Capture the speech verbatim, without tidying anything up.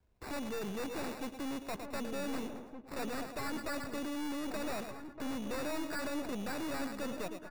गरजेचें की तुमी फक्त बोली सगळें तोंड पास करून न्हू जाल्यार तुमी बरोवन काडून सुद्दां रियाज करचो.